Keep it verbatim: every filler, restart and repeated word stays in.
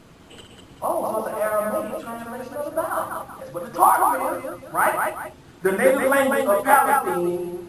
Oh, so the Aramaic translation of the Bible. That's what the Torah is, right? The native language of Palestine